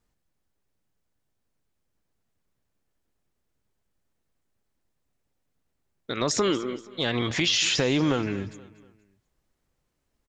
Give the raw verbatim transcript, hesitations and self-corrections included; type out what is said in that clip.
لان اصلا يعني مفيش تقريبا